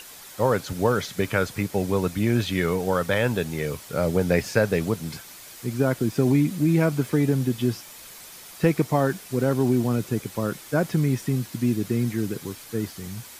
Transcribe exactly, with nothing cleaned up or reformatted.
Or it's worse because people will abuse you or abandon you uh, when they said they wouldn't. Exactly. So we, we have the freedom to just take apart whatever we want to take apart. That to me seems to be the danger that we're facing.